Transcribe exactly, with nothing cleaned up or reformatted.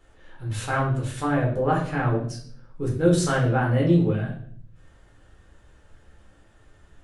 and found the fire black out with no sign of Anne anywhere,